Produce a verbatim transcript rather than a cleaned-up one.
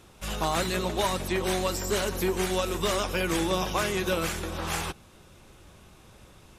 عن الغاتئ والساتئ والباحر وحيدا